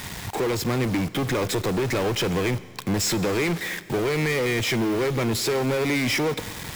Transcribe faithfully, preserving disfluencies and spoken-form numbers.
כל הזמן עם בעיתות לארצות הברית להראות שהדברים מסודרים. גורם שמעורה בנושא אומר לי, ישועות,